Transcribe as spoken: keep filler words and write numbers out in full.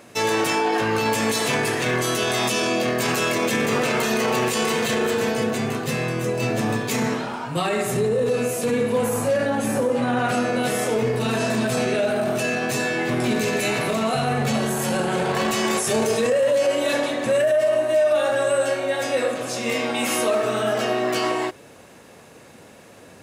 Mas eu sei você não sou nada, sou página virada que ninguém vai passar. Sou teia que perdeu a aranha, meu time só ganha.